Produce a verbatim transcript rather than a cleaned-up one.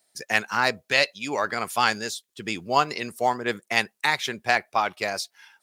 And I bet you are going to find this to be one informative and action-packed podcast